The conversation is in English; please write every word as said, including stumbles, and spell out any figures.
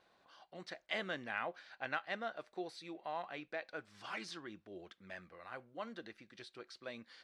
On to Emma now. And now, Emma, of course, you are a Bet Advisory Board member, and I wondered if you could just to explain